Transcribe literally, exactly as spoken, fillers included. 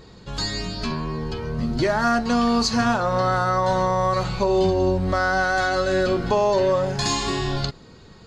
And God knows how I wanna hold my little boy.